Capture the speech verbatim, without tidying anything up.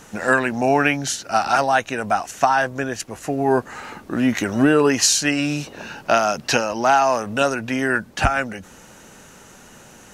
In the early mornings, uh, I like it about five minutes before you can really see uh, to allow another deer time to